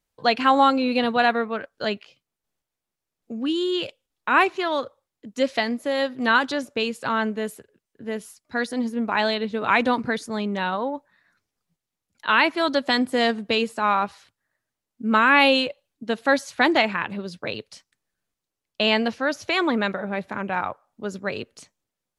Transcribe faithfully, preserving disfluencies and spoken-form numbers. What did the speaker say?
like, how long are you going to, whatever, what, like we, I feel defensive, not just based on this, this person who's been violated who I don't personally know. I feel defensive based off my, the first friend I had who was raped and the first family member who I found out was raped.